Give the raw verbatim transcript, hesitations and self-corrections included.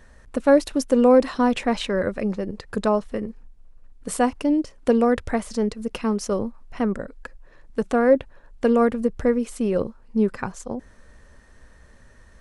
The first was the Lord High Treasurer of England, Godolphin. The second, the Lord President of the Council, Pembroke. The third, the Lord of the Privy Seal, Newcastle.